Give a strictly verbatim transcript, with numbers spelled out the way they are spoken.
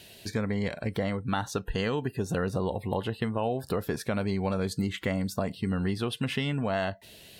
it's going to be a game with mass appeal because there is a lot of logic involved, or if it's going to be one of those niche games like Human Resource Machine where